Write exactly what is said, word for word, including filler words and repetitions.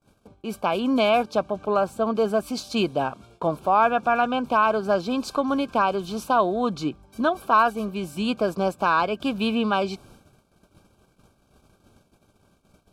Está inerte a população desassistida. Conforme a parlamentar, os agentes comunitários de saúde não fazem visitas nesta área que vive mais de